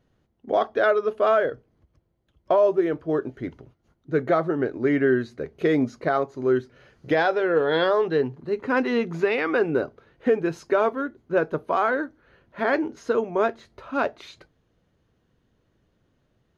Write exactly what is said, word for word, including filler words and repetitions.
walked out of the fire. All the important people, the government leaders, the king's counselors, gathered around and they kind of examined them and discovered that the fire hadn't so much touched